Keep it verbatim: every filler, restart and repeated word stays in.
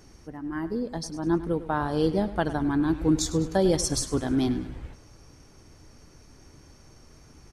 El programari es van apropar a ella per demanar consulta i assessorament.